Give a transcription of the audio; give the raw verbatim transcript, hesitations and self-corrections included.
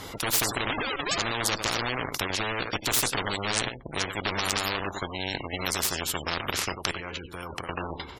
to se změnilo za pár minut, takže i to se proměňuje, jak doma na chodí, víme zase, že jsou barbershopy a že to je opravdu